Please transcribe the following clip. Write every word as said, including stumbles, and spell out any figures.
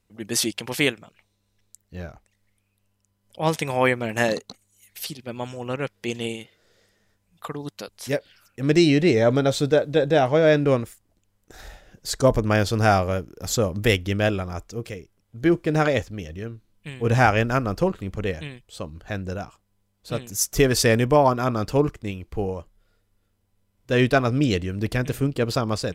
och blir besviken på filmen. Ja. Yeah. Och allting har ju med den här filmen man målar upp in i klotet. Ja, ja men det är ju det. Men alltså där, där, där har jag ändå en, skapat mig en sån här alltså, vägg emellan att okej, okay, boken här är ett medium mm. och det här är en annan tolkning på det mm. som hände där. Så mm. att tv-serien är bara en annan tolkning på, det är ju ett annat medium, det kan inte funka på samma sätt.